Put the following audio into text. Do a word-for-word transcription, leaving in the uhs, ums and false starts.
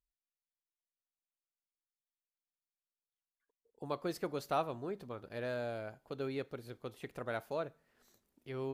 Uma coisa que eu gostava muito, mano, era quando eu ia, por exemplo, quando eu tinha que trabalhar fora, eu